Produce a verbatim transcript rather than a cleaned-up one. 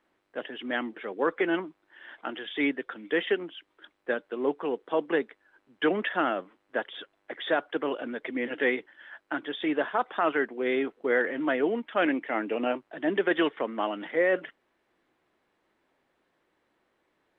that his members are working in, and to see the conditions that the local public don't have that's acceptable in the community, and to see the haphazard way where in my own town in Carndonagh, an individual from Mallinhead